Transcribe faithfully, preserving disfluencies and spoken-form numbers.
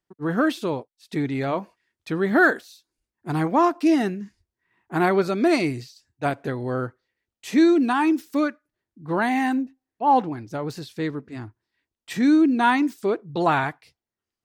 rehearsal studio to rehearse. And I walk in, and I was amazed that there were two nine-foot grand Baldwins. That was his favorite piano. Two nine-foot black